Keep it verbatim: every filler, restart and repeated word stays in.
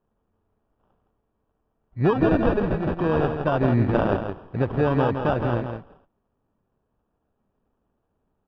You're going to get into the story of studying guys in the film of excitement.